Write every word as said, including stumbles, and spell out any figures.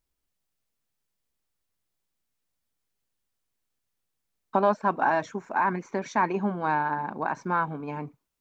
خلاص هبقى اشوف اعمل سيرش عليهم و... واسمعهم يعني.